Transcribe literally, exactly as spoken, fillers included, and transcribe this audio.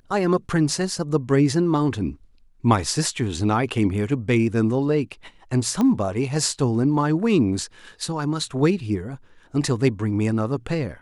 I am a princess of the Brazen Mountain. My sisters and I came here to bathe in the lake, and somebody has stolen my wings, so I must wait here until they bring me another pair.